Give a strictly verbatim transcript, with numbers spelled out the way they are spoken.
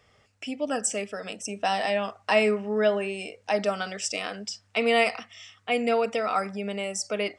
People that say fur makes you fat, I don't, I really, I don't understand. I mean, I, I know what their argument is, but it,